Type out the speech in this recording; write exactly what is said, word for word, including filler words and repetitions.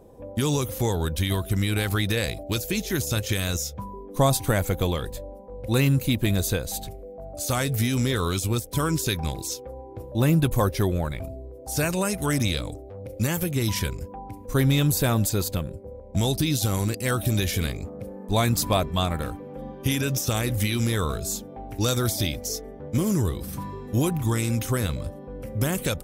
You'll look forward to your commute every day with features such as cross-traffic alert, lane keeping assist, side view mirrors with turn signals, lane departure warning, satellite radio, navigation, premium sound system, multi-zone air conditioning, blind spot monitor, heated side view mirrors, leather seats, moonroof, wood grain trim, backup